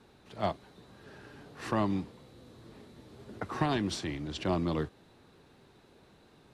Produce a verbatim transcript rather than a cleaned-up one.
up from a crime scene, as John Miller